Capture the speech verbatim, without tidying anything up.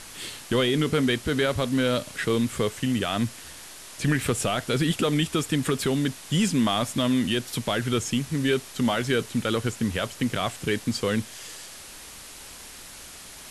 Ja, eh nur beim Wettbewerb hat mir schon vor vielen Jahren ziemlich versagt. Also ich glaube nicht, dass die Inflation mit diesen Maßnahmen jetzt so bald wieder sinken wird, zumal sie ja zum Teil auch erst im Herbst in Kraft treten sollen.